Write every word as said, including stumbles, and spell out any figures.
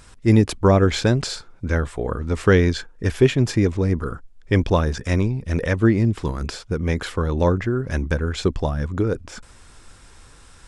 In its broader sense, therefore, the phrase efficiency of labor implies any and every influence that makes for a larger and better supply of goods.